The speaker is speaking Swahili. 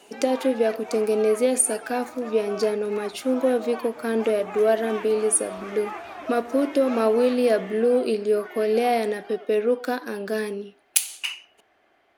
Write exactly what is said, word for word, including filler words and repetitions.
vitatu vya kutengenezea sakafu vya njano machungwa viko kando ya duara mbili za bluu. Maputo mawili ya bluu iliyokolea yanapeperuka angani.